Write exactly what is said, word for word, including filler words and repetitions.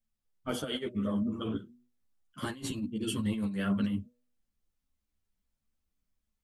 अच्छा ये बताओ मतलब हनी सिंह की तो सुने ही होंगे आपने।